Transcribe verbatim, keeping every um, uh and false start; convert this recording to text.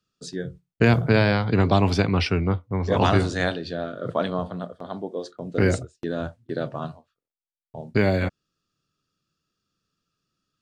Hier. Ja, ja, ja. Ich meine, Bahnhof ist ja immer schön, ne? Ja, Bahnhof ist herrlich, ja. Vor allem, wenn man von, von Hamburg aus kommt, dann ja. ist das jeder, jeder Bahnhof. Ja, ja.